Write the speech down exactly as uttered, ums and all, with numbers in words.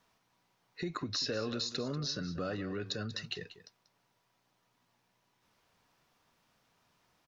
He could sell the stones and buy a return ticket.